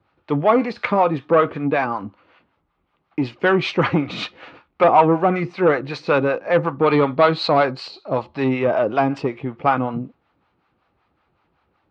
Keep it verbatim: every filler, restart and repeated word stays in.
The way this card is broken down is very strange, but I will run you through it just so that everybody on both sides of the uh, Atlantic who plan on